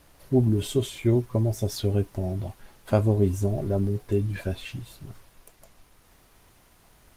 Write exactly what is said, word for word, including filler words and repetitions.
Troubles sociaux commencent à se répandre, favorisant la montée du fascisme.